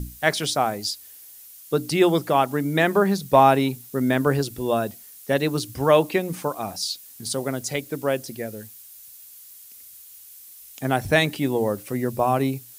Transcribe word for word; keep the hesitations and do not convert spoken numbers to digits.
exercise, but deal with God. Remember his body, remember his blood, that it was broken for us. And so we're going to take the bread together. And I thank you, Lord, for your body